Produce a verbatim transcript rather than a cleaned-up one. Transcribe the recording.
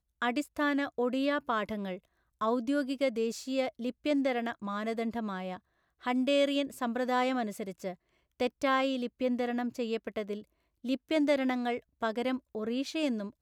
അടിസ്ഥാന ഒഡിയ പാഠങ്ങൾ ഔദ്യോഗിക ദേശീയ ലിപ്യന്തരണ മാനദണ്ഡമായ ഹണ്ടേറിയൻ സമ്പ്രദായമനുസരിച്ച് തെറ്റായി ലിപ്യന്തരണം ചെയ്യപ്പെട്ടതിൽ ലിപ്യന്തരണങ്ങൾ പകരം ഒറീഷയെന്നും